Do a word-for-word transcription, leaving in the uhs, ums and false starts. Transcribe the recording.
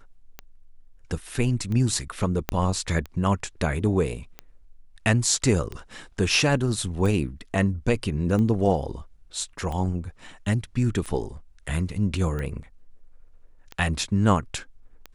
The faint music from the past had not died away, and still the shadows waved and beckoned on the wall, strong and beautiful and enduring. And not